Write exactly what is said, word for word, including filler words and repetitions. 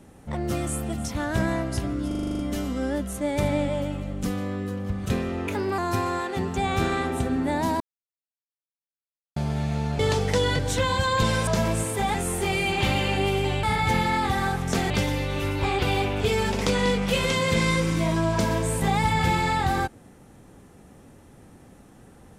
I miss the times when you would say, come on and dance enough. You could trust possessing after, and if you could give yourself.